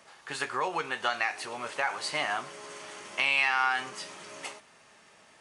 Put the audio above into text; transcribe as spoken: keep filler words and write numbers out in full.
because the girl wouldn't have done that to him if that was him. And